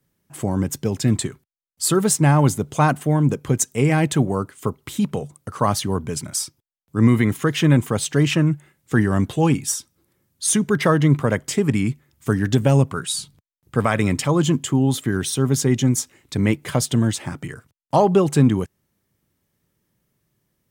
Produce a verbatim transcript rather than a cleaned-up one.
platform it's built into. ServiceNow is the platform that puts A I to work for people across your business, removing friction and frustration for your employees, supercharging productivity for your developers, providing intelligent tools for your service agents to make customers happier, all built into a